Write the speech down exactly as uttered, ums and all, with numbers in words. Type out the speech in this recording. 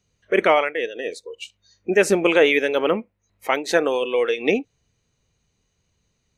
మీరు కావాలంటే ఏదైనా వేసుకోవచ్చు. ఇంతే సింపుల్గా ఈ విధంగా మనం ఫంక్షన్ ఓవర్లోడింగ్ని